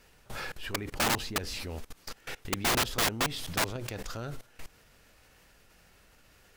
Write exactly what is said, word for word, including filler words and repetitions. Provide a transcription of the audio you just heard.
sur les prononciations. Eh bien, notre ami, dans un quatrain,